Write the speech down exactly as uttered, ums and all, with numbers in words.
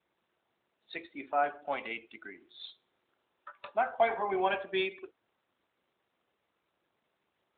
sixty-five point eight degrees. Not quite where we want it to be, but